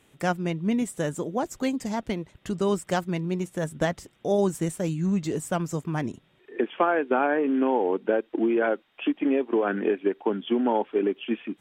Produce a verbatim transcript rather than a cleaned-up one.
government ministers. What's going to happen to those government ministers that owe ZESA huge sums of money? As far as I know, that we are treating everyone as a consumer of electricity.